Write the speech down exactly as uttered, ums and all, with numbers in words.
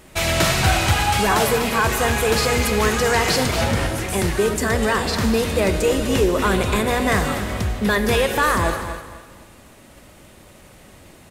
Rising pop sensations One Direction and Big Time Rush make their debut on N M L, Monday at five.